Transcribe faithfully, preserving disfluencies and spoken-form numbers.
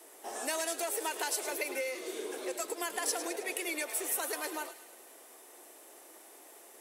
Não, eu não trouxe uma taxa pra vender. Eu tô com uma taxa muito pequenininha, eu preciso fazer mais uma...